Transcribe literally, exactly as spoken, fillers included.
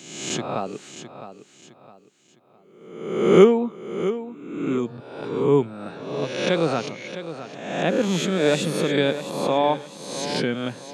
lub um. Od czego zacząć? Najpierw musimy wyjaśnić sobie, co z czym